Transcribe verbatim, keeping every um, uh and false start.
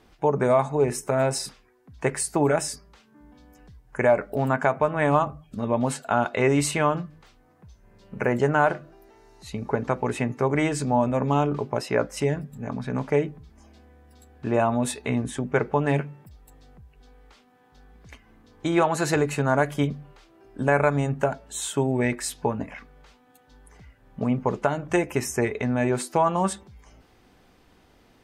por debajo de estas texturas, crear una capa nueva. Nos vamos a edición, rellenar, cincuenta por ciento gris, modo normal, opacidad cien, le damos en OK, le damos en superponer y vamos a seleccionar aquí la herramienta subexponer. Muy importante que esté en medios tonos.